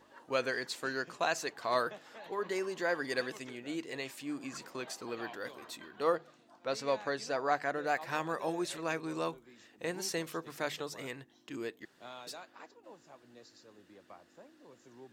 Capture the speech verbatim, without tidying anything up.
Whether it's for your classic car or daily driver, get everything you need in a few easy clicks delivered directly to your door. Best of all, prices at rock auto dot com are always reliably low, and the same for professionals and do it yourself. Uh, I don't know if that would necessarily be a bad thing, though, if the